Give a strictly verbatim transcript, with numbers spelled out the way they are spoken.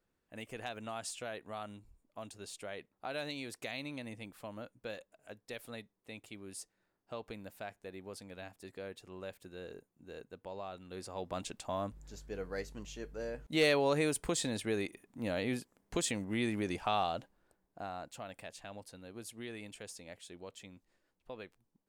and he could have a nice straight run onto the straight. I don't think he was gaining anything from it, but I definitely think he was helping the fact that he wasn't going to have to go to the left of the, the, the bollard and lose a whole bunch of time. Just a bit of racemanship there. Yeah, well, he was pushing his really, you know, he was pushing really, really hard, uh, trying to catch Hamilton. It was really interesting actually watching. Probably